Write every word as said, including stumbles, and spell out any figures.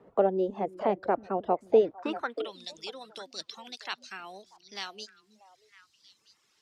กรณีแฮชแท็กคลับเฮาส์ท็อกซิกที่คนกลุ่มหนึ่งได้รวมตัวเปิดห้องในคลับเฮาส์แล้วมี